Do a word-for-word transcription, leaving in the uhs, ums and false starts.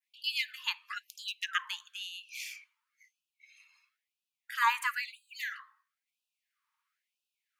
ยังเห็นทำตัวปกติดีใครจะไปรู้ล่ะ